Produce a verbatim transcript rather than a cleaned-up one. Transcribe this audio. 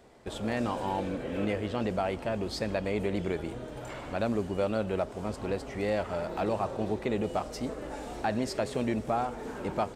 Semaine en érigeant des barricades au sein de la mairie de Libreville. Madame le gouverneur de la province de l'Estuaire alors a convoqué les deux parties, administration d'une part et partie